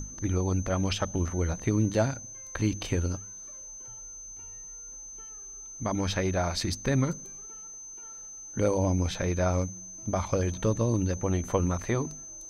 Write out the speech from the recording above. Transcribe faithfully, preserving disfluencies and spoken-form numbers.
y luego entramos a configuración ya, clic izquierdo. Vamos a ir a sistema, luego vamos a ir a abajo del todo donde pone información,